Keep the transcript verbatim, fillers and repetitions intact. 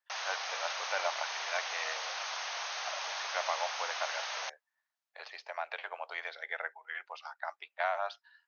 Te das cuenta de la fragilidad que un simple apagón puede cargarse el sistema entero y, como tú dices, hay que recurrir pues a camping gas,